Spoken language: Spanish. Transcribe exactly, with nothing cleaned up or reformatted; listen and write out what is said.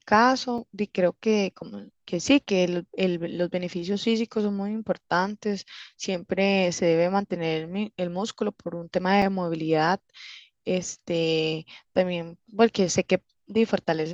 caso, di, creo que, como, que sí, que el- el- los beneficios físicos son muy importantes. Siempre se debe mantener el, mi- el músculo por un tema de movilidad. Este, también, porque sé que di, fortalece